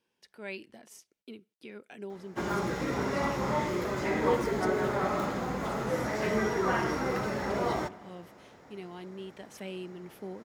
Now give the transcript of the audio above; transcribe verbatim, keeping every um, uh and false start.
It's great. That's, you know, you're an awesome person. Of, you know, I need that fame and fortune.